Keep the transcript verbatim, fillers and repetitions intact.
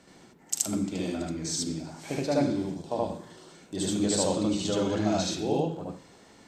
함께 나누겠습니다. 팔 장 이후부터 예수님께서 어떤 기적을 행하시고